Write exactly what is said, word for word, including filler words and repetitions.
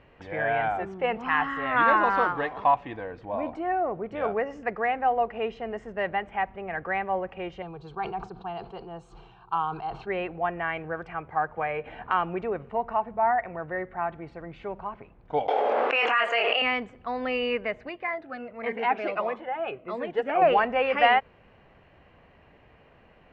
experience. Yeah. It's fantastic. Wow. You guys also have great coffee there as well. We do, we do. Yeah. This is the Granville location. This is the events happening in our Granville location, which is right next to Planet Fitness. Um, at three eight one nine Rivertown Parkway. Um, we do have a full coffee bar, and we're very proud to be serving Shul coffee. Cool. Fantastic. And only this weekend when, when it's actually available? Only today. This only is just today. A one-day event.